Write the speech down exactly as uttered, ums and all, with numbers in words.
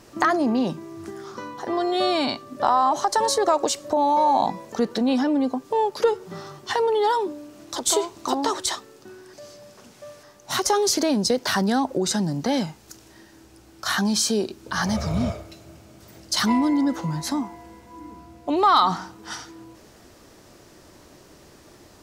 따님이 할머니 나 화장실 가고 싶어. 그랬더니 할머니가 응 그래 할머니랑 같이 갔다, 갔다 오자. 어. 화장실에 이제 다녀오셨는데 강희 씨 아내분이 장모님을 보면서 엄마